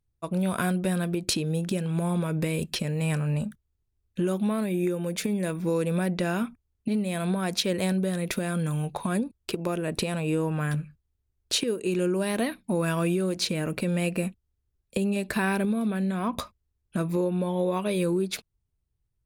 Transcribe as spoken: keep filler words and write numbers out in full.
Dok nyo an bene abi timi gin mo maber i kin nino-ni. Lok man oyomo cuny labori mada ni nino mo acel en bene twero nongo kony ki bot latin oyo man. Ci oilo lwete oweko yo ocero ki mege. I nge kare mo manok, labor omoko woko i owic